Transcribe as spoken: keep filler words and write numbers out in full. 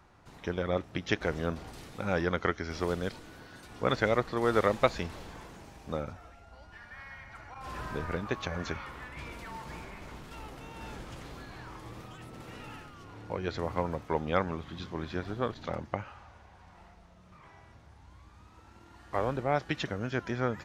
¿Qué le hará al pinche camión? Ah, yo no creo que se sube en él. Bueno, si agarra estos güeyes de rampa, sí. Nada. De frente, chance. Oh, ya se bajaron a plomearme los pinches policías. Eso es trampa. ¿A dónde vas, pinche camión? Si a ti es